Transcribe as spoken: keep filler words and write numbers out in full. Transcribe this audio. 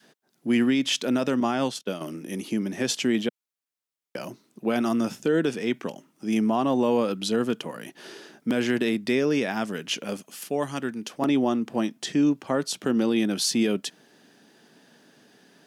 We reached another milestone in human history just ago, when on the third of April, the Mauna Loa Observatory measured a daily average of four hundred twenty-one point two parts per million of C O two.